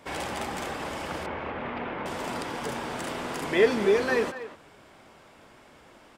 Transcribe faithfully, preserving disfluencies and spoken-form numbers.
mail mail है